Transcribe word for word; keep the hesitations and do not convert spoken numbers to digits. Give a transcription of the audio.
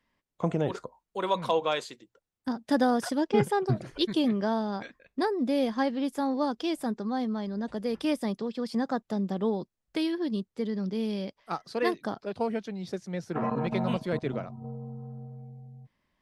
関係ないですか？俺は顔返しって言った。あ、ただ柴犬さんの意見がなんでハイブリさんは K さんとマイマイの中で K さんに投票しなかったんだろうっていうふうに言ってるので、あ、それなんか投票中に説明するわ。梅犬が間違えてるから。